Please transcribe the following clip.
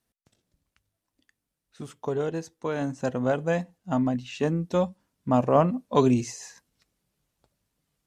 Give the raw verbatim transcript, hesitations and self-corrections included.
Sus colores pueden ser verde, amarillento, marrón o gris.